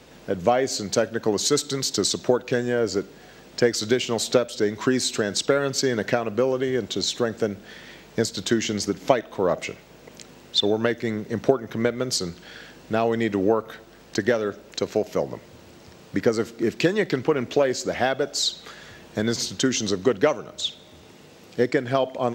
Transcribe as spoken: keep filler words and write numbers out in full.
advice and technical assistance to support Kenya as it takes additional steps to increase transparency and accountability and to strengthen institutions that fight corruption. So we're making important commitments, and now we need to work together to fulfill them. Because if, if Kenya can put in place the habits and institutions of good governance, it can help unlock